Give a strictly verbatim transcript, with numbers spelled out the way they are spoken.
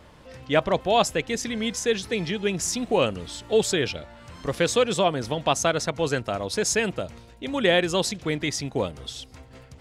E a proposta é que esse limite seja estendido em cinco anos, ou seja, professores homens vão passar a se aposentar aos sessenta e mulheres aos cinquenta e cinco anos.